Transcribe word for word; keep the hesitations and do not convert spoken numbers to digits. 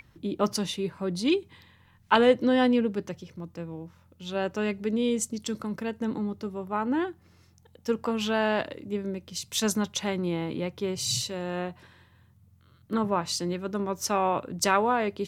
i o coś jej chodzi, ale no ja nie lubię takich motywów, że to jakby nie jest niczym konkretnym umotywowane, tylko że nie wiem, jakieś przeznaczenie, jakieś no właśnie, nie wiadomo co działa, jakieś